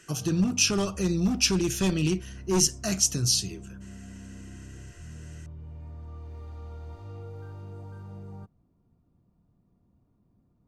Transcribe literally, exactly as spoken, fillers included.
of the Mucciolo and Muccioli family is extensive.